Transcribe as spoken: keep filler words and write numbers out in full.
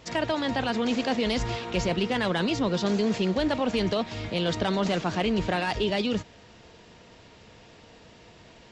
Descarta aumentar las bonificaciones que se aplican ahora mismo, que son de un cincuenta por ciento en los tramos de Alfajarín y Fraga y Gallurza.